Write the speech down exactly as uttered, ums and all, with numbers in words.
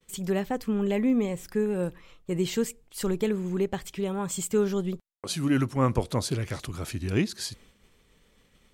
Le de l'A F A, tout le monde l'a lu, mais est-ce qu'il euh, y a des choses sur lesquelles vous voulez particulièrement insister aujourd'hui ? Si vous voulez, le point important, c'est la cartographie des risques. C'est